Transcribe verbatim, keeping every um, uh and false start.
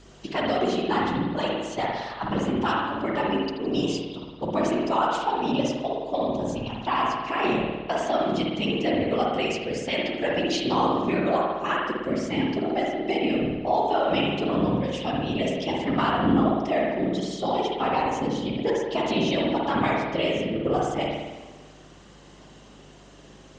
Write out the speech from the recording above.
Indicadores de inadimplência apresentaram comportamento misto. O percentual de famílias com contas em atraso caiu, passando de trinta vírgula três por cento para vinte e nove vírgula quatro por cento no mesmo período. Houve aumento no número de famílias que afirmaram não ter condições de pagar essas dívidas, que atingiu um patamar de treze vírgula sete por cento.